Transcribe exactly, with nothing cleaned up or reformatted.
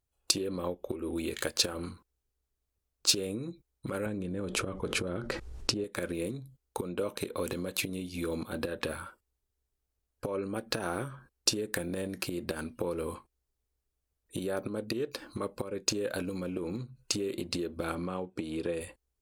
tye ma okulu wiye ka cam. Ceng ma rangine ocwak ocwak tye ka rieny kun dok i ode ma cunye yom adada. Pol matar tye ka nen ki i dan polo. Yat madit ma pote tye alum alum tye i dye bar ma opire.